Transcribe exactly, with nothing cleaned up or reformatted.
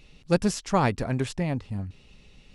Let us try to understand him.